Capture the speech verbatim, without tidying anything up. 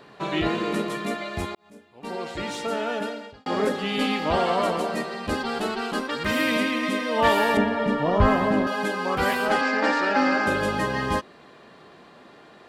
Moři se prodívá, milová mne večeře.